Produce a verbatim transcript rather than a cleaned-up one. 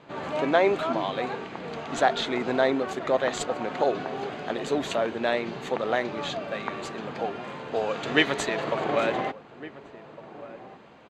The name Kumali is actually the name of the goddess of Nepal, and it's also the name for the language they use in Nepal, or a derivative of the word.